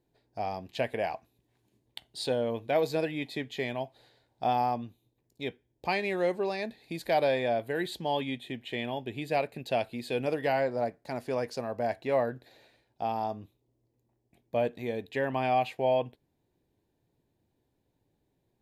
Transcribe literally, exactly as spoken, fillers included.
Um, check it out. So that was another YouTube channel. Um, you know, Pioneer Overland, he's got a, a very small YouTube channel, but he's out of Kentucky. So another guy that I kind of feel like is in our backyard. Um, but yeah, Jeremiah Oshwald.